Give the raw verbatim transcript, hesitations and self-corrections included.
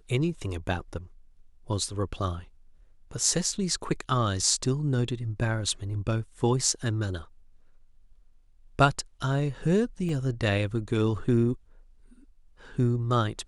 anything about them," was the reply. But Cecily's quick eyes still noted embarrassment in both voice and manner. "But I heard the other day of a girl who... who might